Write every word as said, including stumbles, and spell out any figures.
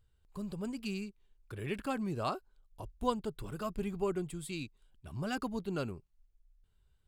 కొంతమందికి credit card మీద అప్పు అంత త్వరగా పెరిగిపోవడం చూసి నమ్మలేకపోతున్నాను.